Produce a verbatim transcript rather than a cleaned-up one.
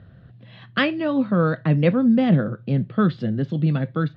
I know her. I've never met her in person. This will be my first